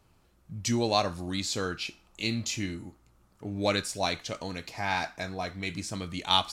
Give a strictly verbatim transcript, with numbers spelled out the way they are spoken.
do a lot of research into what it's like to own a cat and like maybe some of the obstacles